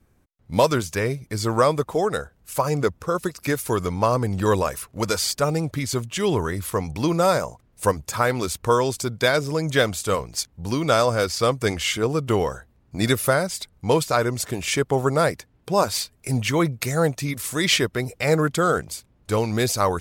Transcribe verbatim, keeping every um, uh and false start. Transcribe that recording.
Mother's Day is around the corner. Find the perfect gift for the mom in your life with a stunning piece of jewelry from Blue Nile. From timeless pearls to dazzling gemstones, Blue Nile has something she'll adore. Need it fast? Most items can ship overnight. Plus, enjoy guaranteed free shipping and returns. Don't miss our